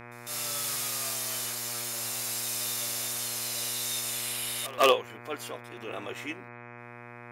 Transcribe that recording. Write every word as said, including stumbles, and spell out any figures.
Alors, je ne vais pas le sortir de la machine.